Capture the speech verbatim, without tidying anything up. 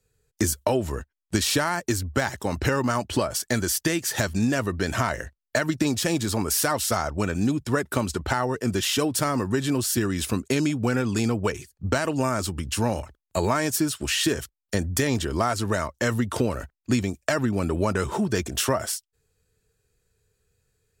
is over. The Chi is back on Paramount Plus, and the stakes have never been higher. Everything changes on the South Side when a new threat comes to power in the Showtime original series from Emmy winner Lena Waithe. Battle lines will be drawn, alliances will shift, and danger lies around every corner, leaving everyone to wonder who they can trust.